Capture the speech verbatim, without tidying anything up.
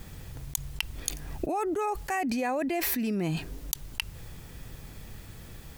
Woɖo kaɖiawo ɖe fli me.